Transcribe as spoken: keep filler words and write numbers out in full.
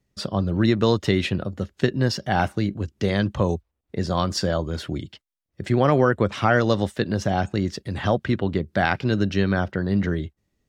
on the rehabilitation of the fitness athlete with Dan Pope is on sale this week. If you want to work with higher level fitness athletes and help people get back into the gym after an injury,